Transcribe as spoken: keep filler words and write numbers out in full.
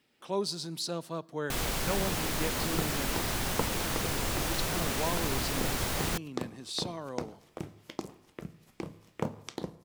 closes himself up where no one can get to him. He just kind of wallows in his pain and his sorrow.